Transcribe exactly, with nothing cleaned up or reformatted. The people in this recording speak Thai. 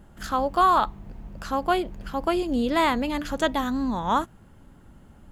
เขาก็เขาก็เขาก็อย่างนี้แหละไม่งั้นเขาจะดังหรอ